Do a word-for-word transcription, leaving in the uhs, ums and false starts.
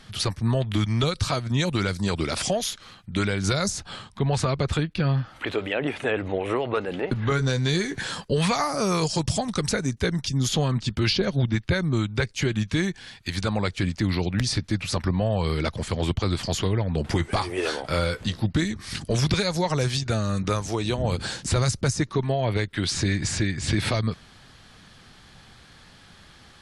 tout simplement de notre avenir, de l'avenir de la France, de l'Alsace. Comment ça va, Patrick? Plutôt bien, Lionel. Bonjour, bonne année. Bonne année. On va euh, reprendre comme ça des thèmes qui nous sont un petit peu chers ou des thèmes d'actualité. Évidemment, l'actualité aujourd'hui, c'était tout simplement euh, la conférence de presse de François Hollande. On ne pouvait pas euh, y couper. On voudrait avoir l'avis d'un d'un voyant. Ça va se passer comment avec ces, ces, ces femmes?